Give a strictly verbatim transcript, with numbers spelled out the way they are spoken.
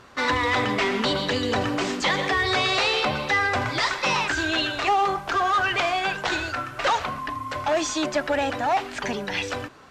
美味しいチョコレートを作ります。